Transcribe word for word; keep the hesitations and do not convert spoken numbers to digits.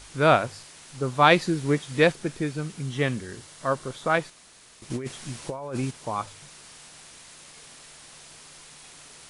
Thus, the vices which despotism engenders are precisely which equality fosters.